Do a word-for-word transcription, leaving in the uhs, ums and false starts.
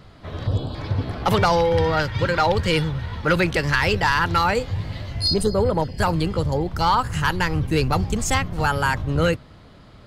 Ở phần đầu của trận đấu thì vận động viên Trần Hải đã nói Nghiêm Xuân Tú là một trong những cầu thủ có khả năng chuyền bóng chính xác và là người